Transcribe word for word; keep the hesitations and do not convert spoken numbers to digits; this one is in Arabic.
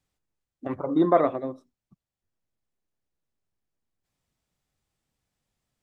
مطبقين بره خلاص.